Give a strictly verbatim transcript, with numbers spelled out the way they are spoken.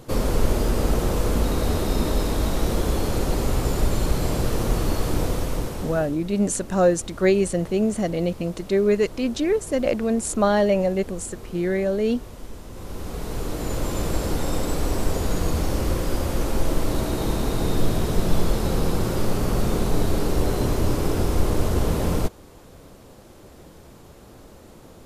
Well, you didn't suppose degrees and things had anything to do with it, did you? Said Edwin, smiling a little superiorly.